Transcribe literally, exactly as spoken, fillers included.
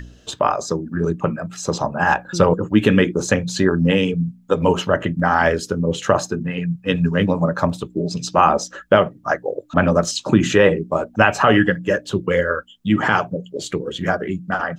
spot. So we really put an emphasis on that. So if we can make the Saint Cyr name the most recognized and most trusted name in New England when it comes to pools and spas, that would be my goal. I know that's cliche, but that's how you're going to get to where you have multiple stores. You have eight, nine,